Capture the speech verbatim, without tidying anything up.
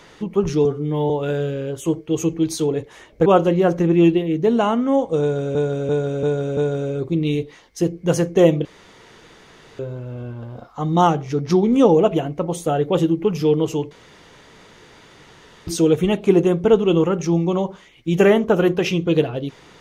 tutto il giorno eh, sotto, sotto il sole. Per riguarda gli altri periodi dell'anno, eh, quindi se, da settembre eh, a maggio, giugno, la pianta può stare quasi tutto il giorno sotto il sole fino a che le temperature non raggiungono i trenta trentacinque gradi.